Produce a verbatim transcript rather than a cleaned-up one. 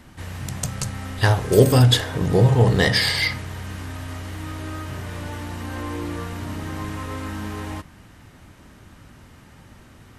Robert Woronesch.